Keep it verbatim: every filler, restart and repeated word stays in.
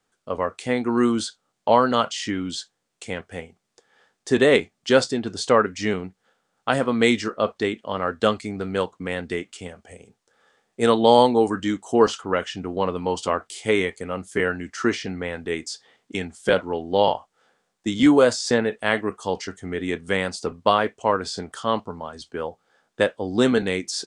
of our Kangaroos Are Not Shoes campaign. Today, just into the start of June, I have a major update on our Dunking the Milk mandate campaign. In a long overdue course correction to one of the most archaic and unfair nutrition mandates in federal law, the U S Senate Agriculture Committee advanced a bipartisan compromise bill that eliminates